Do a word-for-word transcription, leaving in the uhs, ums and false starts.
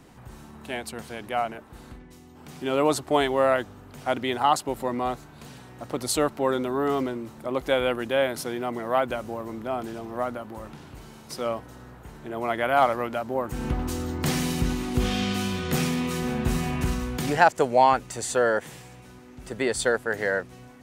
cancer if they had gotten it. You know, there was a point where I had to be in hospital for a month. I put the surfboard in the room and I looked at it every day and said, you know, I'm going to ride that board when I'm done. You know, I'm going to ride that board. So, you know, when I got out, I rode that board. You have to want to surf to be a surfer here.